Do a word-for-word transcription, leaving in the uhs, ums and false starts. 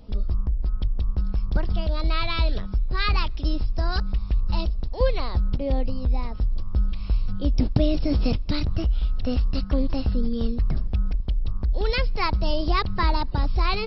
Porque ganar almas para Cristo es una prioridad. Y tú puedes ser parte de este acontecimiento. Una estrategia para pasar